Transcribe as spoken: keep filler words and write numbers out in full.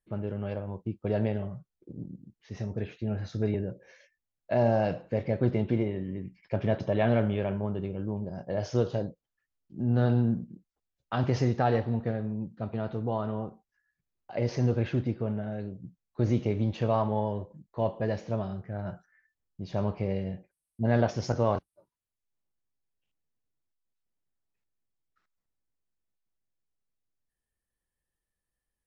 quando ero, noi eravamo piccoli, almeno se siamo cresciuti nello stesso periodo, eh, perché a quei tempi il, il campionato italiano era il migliore al mondo di gran lunga. E adesso, cioè, non, anche se l'Italia è comunque un campionato buono, essendo cresciuti con eh, così che vincevamo coppe a destra manca, diciamo che non è la stessa cosa.